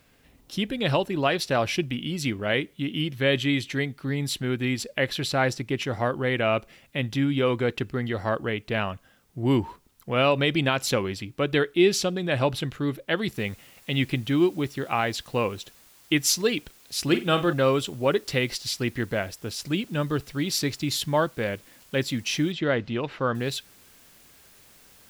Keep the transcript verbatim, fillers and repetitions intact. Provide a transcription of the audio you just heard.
Keeping a healthy lifestyle should be easy, right? You eat veggies, drink green smoothies, exercise to get your heart rate up, and do yoga to bring your heart rate down. Woo. Well, maybe not so easy, but there is something that helps improve everything, and you can do it with your eyes closed. It's sleep. Sleep Number knows what it takes to sleep your best. The Sleep Number three sixty Smart Bed lets you choose your ideal firmness